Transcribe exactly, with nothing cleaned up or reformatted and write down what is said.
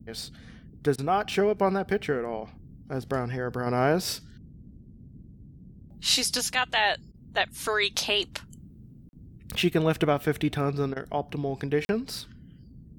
does not show up on that picture at all as brown hair, brown eyes. She's just got that, that furry cape. She can lift about fifty tons under optimal conditions.